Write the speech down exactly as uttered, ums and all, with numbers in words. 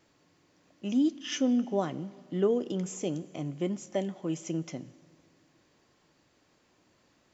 Lee Choon-Guan, Low Ing Sing and Winston Hoisington.